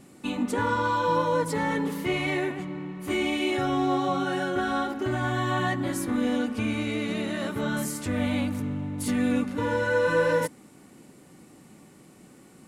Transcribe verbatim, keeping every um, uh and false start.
In doubt and fear, the oil of gladness will give us strength to persevere.